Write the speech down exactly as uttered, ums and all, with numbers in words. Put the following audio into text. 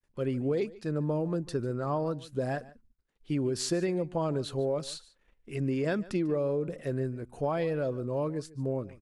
but he waked in a moment to the knowledge that he was sitting upon his horse in the empty road and in the quiet of an August morning.